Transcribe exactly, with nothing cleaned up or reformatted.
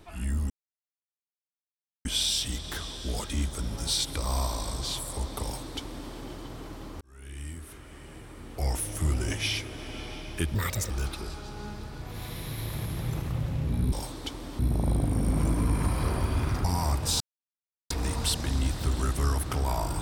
You seek what even the stars forgot. Brave or foolish, it matters little. Not. Art sleeps beneath the river of glass.